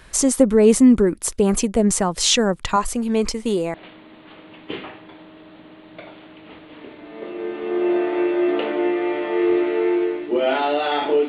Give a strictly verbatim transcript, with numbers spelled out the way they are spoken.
as the brazen brutes fancied themselves sure of tossing him into the air. Well, I was